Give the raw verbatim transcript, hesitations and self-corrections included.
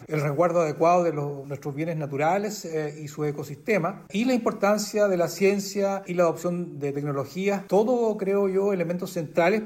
el resguardo adecuado de los, nuestros bienes naturales eh, y su ecosistema, y la importancia de la ciencia y la adopción de tecnologías, todo creo yo elementos centrales